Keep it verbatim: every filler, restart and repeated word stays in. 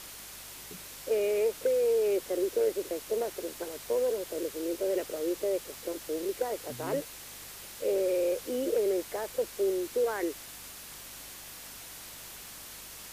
Este servicio de subgestión va a ser para todos los establecimientos de la provincia de gestión pública estatal. Uh-huh. eh, y en el caso puntual